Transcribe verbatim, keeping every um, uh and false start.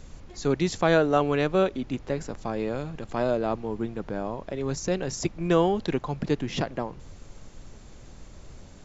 So this fire alarm, whenever it detects a fire, the fire alarm will ring the bell and it will send a signal to the computer to shut down.